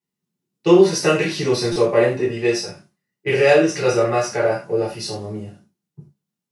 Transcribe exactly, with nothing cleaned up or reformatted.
Todos están rígidos en su aparente viveza, irreales tras la máscara o la fisonomía.